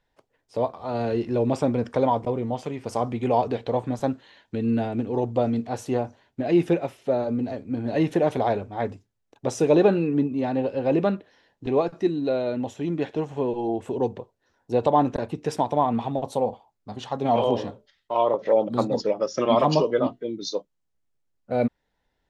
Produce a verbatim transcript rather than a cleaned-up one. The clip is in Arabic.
سواء آه، لو مثلا بنتكلم على الدوري المصري، فساعات بيجي له عقد احتراف مثلا من آه، من اوروبا، من اسيا، من اي فرقه في آه، من من اي فرقه في العالم عادي. بس غالبا من يعني غالبا دلوقتي ال- المصريين بيحترفوا في, في اوروبا. زي طبعا انت اكيد تسمع طبعا عن محمد صلاح، ما فيش حد ما يعرفوش اه يعني. اعرف اه محمد بالظبط. صلاح، بس انا ما اعرفش هو محمد بيلعب فين بالظبط.